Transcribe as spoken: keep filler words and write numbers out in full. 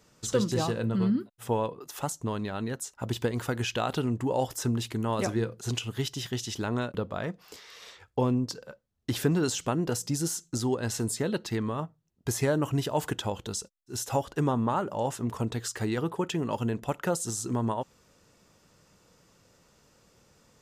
ich richtig ja. erinnere, mhm. vor fast neun Jahren jetzt, habe ich bei Ingwer gestartet und du auch ziemlich genau. Also ja. wir sind schon richtig, richtig lange dabei. Und ich finde es spannend, dass dieses so essentielle Thema bisher noch nicht aufgetaucht ist. Es taucht immer mal auf im Kontext Karrierecoaching und auch in den Podcasts ist es immer mal auf.